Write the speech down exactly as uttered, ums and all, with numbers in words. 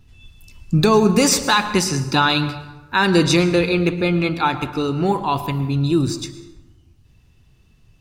Though this practice is dying, and the gender-independent article more often being used.